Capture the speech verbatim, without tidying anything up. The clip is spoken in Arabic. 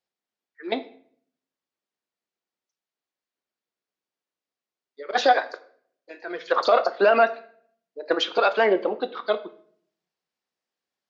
فاهمني؟ يا باشا انت مش تختار افلامك، انت مش تختار افلامك، انت ممكن تختار